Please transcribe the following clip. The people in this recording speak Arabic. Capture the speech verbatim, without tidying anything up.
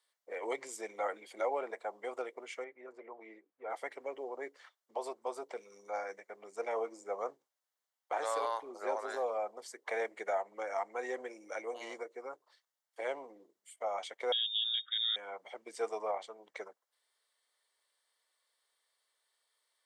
آه، ويجز اللي اللي في الاول اللي كان بيفضل كل شويه ينزل له وي- يعني فاكر برضه اغنيه باظت باظت ال- اللي كان منزلها ويجز زمان. بحس اه برضه زياد الاغنيه زوزة نفس الكلام كده، عم- عمال يعمل الوان مم. جديده كده، فاهم؟ فعشان كده بحب زياد زوزة عشان كده.